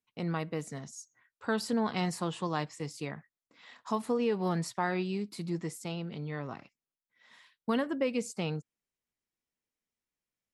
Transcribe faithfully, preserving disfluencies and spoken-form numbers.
in my business, personal and social life this year. Hopefully, it will inspire you to do the same in your life. One of the biggest things